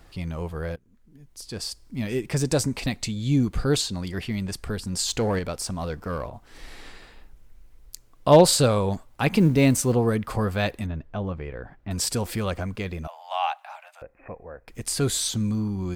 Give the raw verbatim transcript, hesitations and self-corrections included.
over it. It's just, you know, because it, it doesn't connect to you personally. You're hearing this person's story about some other girl. Also, I can dance Little Red Corvette in an elevator and still feel like I'm getting a lot out of the footwork. It's so smooth